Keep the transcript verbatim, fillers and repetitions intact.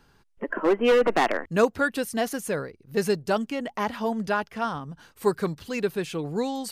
The cozier, the better. No purchase necessary. Visit Dunkin at home dot com for complete official rules,